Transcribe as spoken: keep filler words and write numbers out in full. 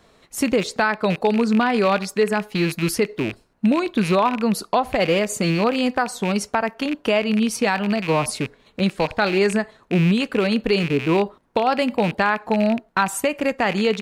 se destacam como os maiores desafios do setor. Muitos órgãos oferecem orientações para quem quer iniciar um negócio. Em Fortaleza, o microempreendedor pode contar com a Secretaria de